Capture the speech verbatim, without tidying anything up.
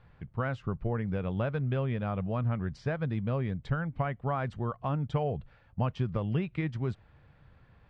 Press reporting that eleven million out of one hundred seventy million Turnpike rides were untolled. Much of the leakage was